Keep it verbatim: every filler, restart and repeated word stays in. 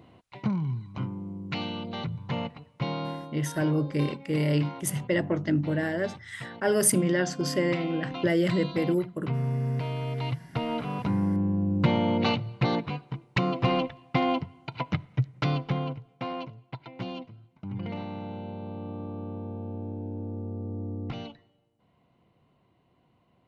Es algo que, que, hay, que se espera por temporadas. Algo similar sucede en las playas de Perú. Por...